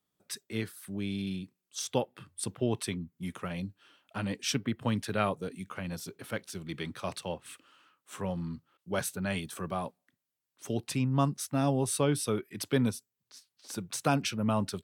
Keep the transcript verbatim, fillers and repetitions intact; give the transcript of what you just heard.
if we stop supporting Ukraine, and it should be pointed out that Ukraine has effectively been cut off from Western aid for about fourteen months now or so. So it's been a substantial amount of